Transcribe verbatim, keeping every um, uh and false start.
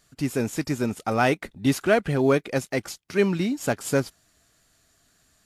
artists and citizens alike described her work as extremely successful.